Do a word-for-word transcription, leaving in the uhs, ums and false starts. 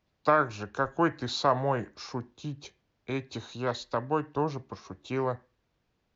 Так же, какой ты самой шутить этих я с тобой тоже пошутила.